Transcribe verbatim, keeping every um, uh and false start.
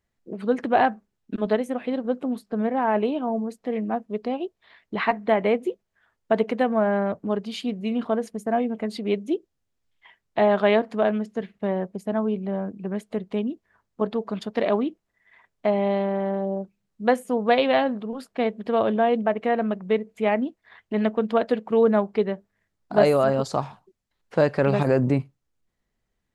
وفضلت بقى، المدرس الوحيد اللي فضلت مستمرة عليه هو مستر الماث بتاعي لحد اعدادي. بعد كده ما مرضيش يديني خالص، في ثانوي ما كانش بيدي. آه غيرت بقى المستر في في ثانوي ل- لمستر تاني، برضه كان شاطر قوي. آه بس وباقي بقى الدروس كانت بتبقى اونلاين بعد كده لما كبرت يعني، لان كنت وقت الكورونا وكده. بس ايوه ايوه صح، فاكر بس الحاجات دي.